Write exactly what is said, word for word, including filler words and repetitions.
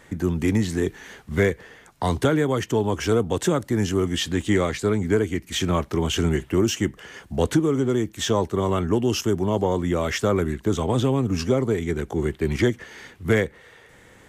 Denizli ve Antalya başta olmak üzere Batı Akdeniz bölgesindeki yağışların giderek etkisini arttırmasını bekliyoruz ki batı bölgeleri etkisi altına alan lodos ve buna bağlı yağışlarla birlikte zaman zaman rüzgar da Ege'de kuvvetlenecek ve